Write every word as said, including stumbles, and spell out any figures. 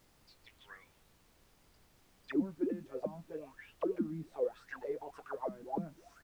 to grow. The orphanage was often under-resourced and able to provide less